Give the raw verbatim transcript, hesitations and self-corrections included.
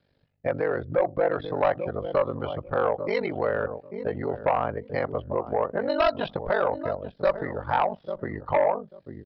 And there is no better selection of Southern Miss apparel anywhere than you'll find at Campus Bookmart. And they're not just apparel, Kelly. Stuff for your house, for your car,